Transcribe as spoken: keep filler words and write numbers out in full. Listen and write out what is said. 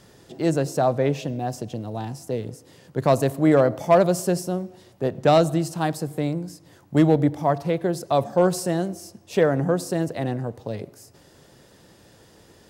is a salvation message in the last days. Because if we are a part of a system that does these types of things, we will be partakers of her sins, share in her sins and in her plagues.